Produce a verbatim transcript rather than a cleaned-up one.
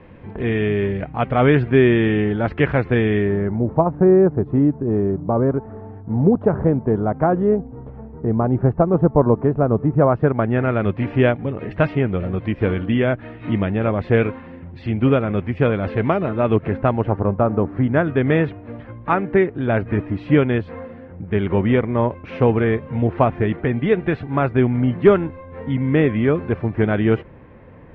eh, a través de las quejas de Muface, CESID, eh, va a haber mucha gente en la calle eh, manifestándose por lo que es la noticia. Va a ser mañana la noticia, bueno, está siendo la noticia del día, y mañana va a ser sin duda la noticia de la semana, dado que estamos afrontando final de mes ante las decisiones del gobierno sobre Muface, y pendientes más de un millón y medio de funcionarios